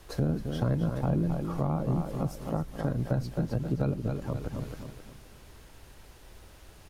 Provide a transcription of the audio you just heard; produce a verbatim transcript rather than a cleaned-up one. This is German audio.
China Thailand Kra Infrastructure Investment and Development Company.